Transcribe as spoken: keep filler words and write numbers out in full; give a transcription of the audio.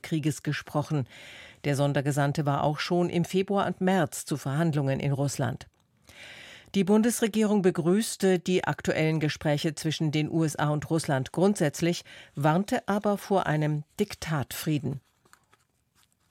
Krieges gesprochen. Der Sondergesandte war auch schon im Februar und März zu Verhandlungen in Russland. Die Bundesregierung begrüßte die aktuellen Gespräche zwischen den U S A und Russland grundsätzlich, warnte aber vor einem Diktatfrieden.